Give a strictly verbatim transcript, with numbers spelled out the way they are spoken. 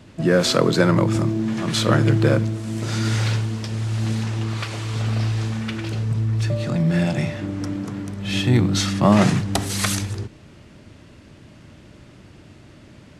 Yes, I was intimate with them. I'm sorry, they're dead. Particularly Maddie. She was fun.